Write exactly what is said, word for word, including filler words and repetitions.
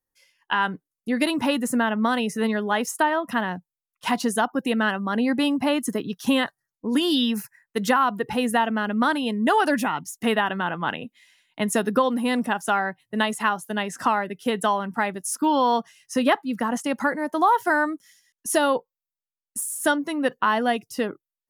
um, you're getting paid this amount of money. So then your lifestyle kind of catches up with the amount of money you're being paid so that you can't leave the job that pays that amount of money and no other jobs pay that amount of money. And so the golden handcuffs are the nice house, the nice car, the kids all in private school. So yep, you've got to stay a partner at the law firm. So something that I like to